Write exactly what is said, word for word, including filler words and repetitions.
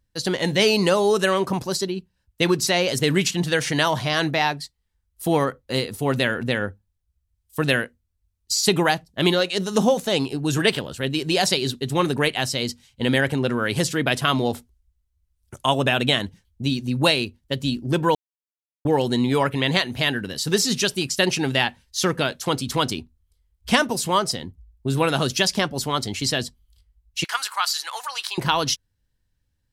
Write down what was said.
system, and they know their own complicity, they would say, as they reached into their Chanel handbags for uh, for their their for their cigarette. I mean, like the, the whole thing, it was ridiculous, right? The, the essay is it's one of the great essays in American literary history by Tom Wolfe, all about, again, the the way that the liberal world in New York and Manhattan pandered to this. So this is just the extension of that circa twenty twenty. Campbell Swanson was one of the hosts, Jess Campbell Swanson. She says she comes across as an overly keen college